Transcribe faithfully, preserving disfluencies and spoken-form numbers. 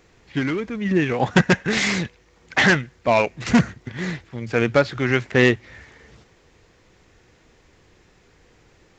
Je lobotomise les gens. Pardon. Vous ne savez pas ce que je fais.